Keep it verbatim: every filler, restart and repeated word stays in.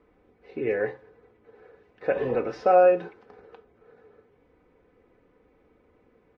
here, cut into the side.